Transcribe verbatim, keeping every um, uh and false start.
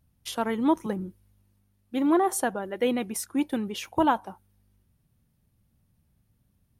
الشر المظلم. بالمناسبة، لدينا بسكويت بالشوكولاتة.